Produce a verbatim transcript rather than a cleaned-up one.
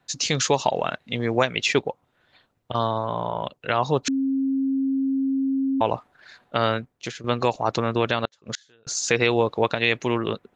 是听说好玩，因为我也没去过。嗯、然后好了，嗯、就是温哥华、多伦多这样的城市，City Walk 我感觉也不如伦